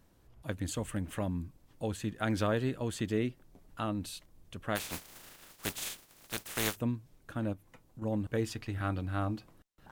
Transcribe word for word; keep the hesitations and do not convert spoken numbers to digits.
I've been suffering from O C D, anxiety, O C D and depression, which the three of them kind of run basically hand in hand.